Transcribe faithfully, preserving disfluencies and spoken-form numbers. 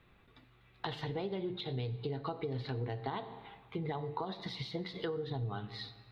El servei d'allotjament i de còpia de seguretat tindrà un cost de sis-cents euros anuals.